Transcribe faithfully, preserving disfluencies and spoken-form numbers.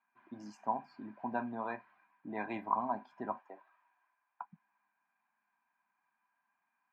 existantes, il condamnerait les riverains à quitter leurs terres.